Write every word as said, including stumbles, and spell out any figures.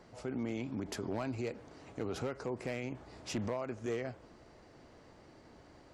For me, we took one hit. It was her cocaine. She brought it there.